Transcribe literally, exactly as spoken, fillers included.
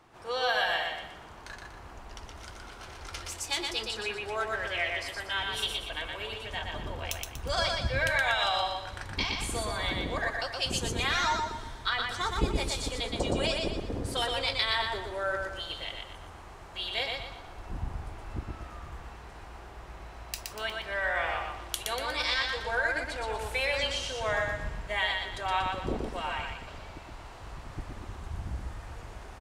Good. It was tempting to reward her there just for not eating it, but I'm waiting for that look away. Good girl. Excellent work. Okay, so now I'm confident that she's going to do it, so I'm going to add the word leave it. Leave it. Good girl. You don't want to add the word until we're fairly sure that the dog will comply.